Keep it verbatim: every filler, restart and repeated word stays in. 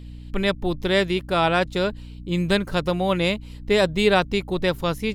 अपने पुत्तरै दी कारा च इंधन खतम होने ते अद्धी राती कुतै फसी